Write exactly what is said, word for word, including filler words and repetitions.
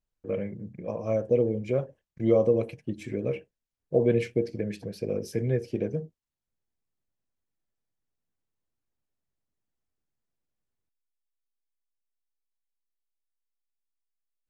hayatları boyunca rüyada vakit geçiriyorlar. O beni çok etkilemişti mesela. Senin etkiledi.